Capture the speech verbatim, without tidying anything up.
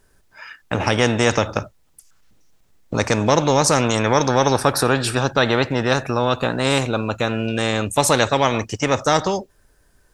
الحاجات ديت اكتر. لكن برضه مثلا يعني برضه برضه فاكسو ريدج في حته عجبتني ديت، اللي هو كان ايه لما كان انفصل يعتبر عن الكتيبه بتاعته،